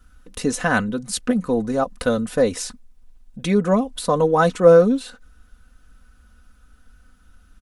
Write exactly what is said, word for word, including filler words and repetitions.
dipped his hand and sprinkled the upturned face. "Dewdrops on a white rose?"